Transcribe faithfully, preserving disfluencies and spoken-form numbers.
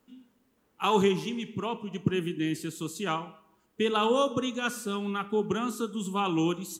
ao regime próprio de previdência social, pela obrigação na cobrança dos valores